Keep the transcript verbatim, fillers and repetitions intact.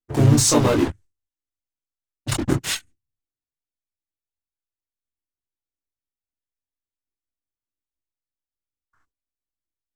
com um salário.